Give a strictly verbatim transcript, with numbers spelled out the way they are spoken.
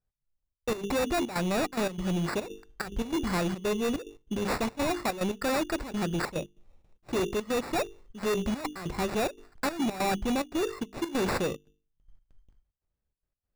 এটা ডাঙৰ আৰম্ভণি যে আপুনি ভাল হ'ব বুলি বিশ্বাসেৰে সলনি কৰাৰ কথা ভাবিছে। সেইটো হৈছে যুদ্ধৰ আধা জয় আৰু মই আপোনাক লৈ সুখী হৈছোঁ।